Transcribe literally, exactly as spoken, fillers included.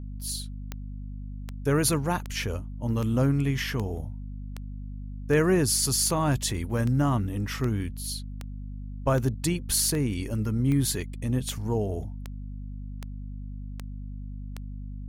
There is a rapture on the lonely shore. There is society where none intrudes, by the deep sea and the music in its roar.